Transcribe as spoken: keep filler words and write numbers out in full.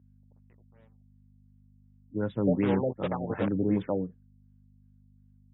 مثلا ممكن بريموس والله أنا بحب كده على بريموس فكرة. أوي.